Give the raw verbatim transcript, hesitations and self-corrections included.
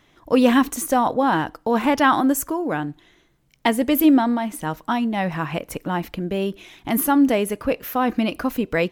or you have to start work or head out on the school run. As a busy mum myself, I know how hectic life can be, and some days a quick five-minute coffee break